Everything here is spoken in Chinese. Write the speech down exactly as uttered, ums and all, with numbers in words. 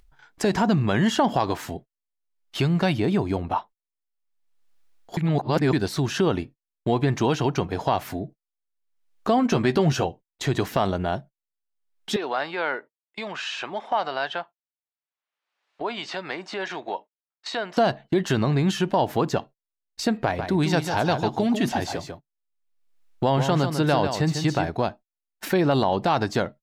在他的门上画个符，应该也有用吧。回我的宿舍里，我便着手准备画符。刚准备动手，却就犯了难。这玩意儿用什么画的来着？我以前没接触过，现在也只能临时抱佛脚，先百度一下材料和工具才行。网上的资料千奇百怪，费了老大的劲儿